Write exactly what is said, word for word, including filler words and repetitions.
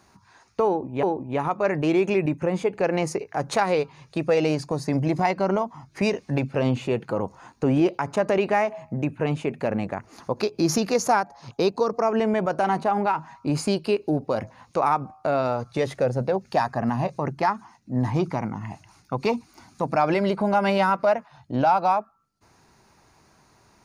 तो यहाँ पर डायरेक्टली डिफरेंशिएट करने से अच्छा है कि पहले इसको सिंप्लीफाई कर लो फिर डिफरेंशिएट करो। तो ये अच्छा तरीका है डिफरेंशिएट करने का। ओके, इसी के साथ एक और प्रॉब्लम मैं बताना चाहूँगा इसी के ऊपर, तो आप चेक कर सकते हो क्या करना है और क्या नहीं करना है। ओके, तो प्रॉब्लम लिखूंगा मैं यहाँ पर, लॉग ऑफ